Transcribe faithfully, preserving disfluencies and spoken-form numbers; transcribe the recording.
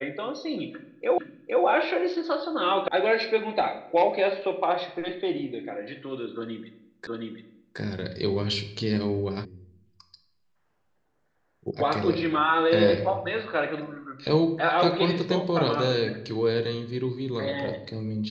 Então, assim, eu, eu acho ele sensacional. Agora, te perguntar, qual que é a sua parte preferida, cara, de todas do anime? Do anime? Cara, eu acho que é o ar- O arco aquela de Mala é qual é mesmo, cara, que eu não lembro? é É o da algo que quarta eles vão pra temporada Mala, é né? que o Eren vira o vilão É, praticamente.